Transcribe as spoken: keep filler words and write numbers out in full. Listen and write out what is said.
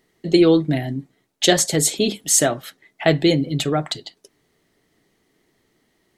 said the old man, just as he himself had been interrupted.